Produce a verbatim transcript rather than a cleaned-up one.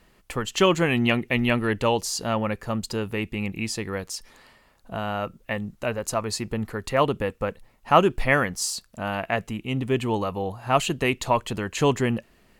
towards children and young and younger adults uh, when it comes to vaping and e-cigarettes. Uh, and th- that's obviously been curtailed a bit, but how do parents uh, at the individual level, how should they talk to their children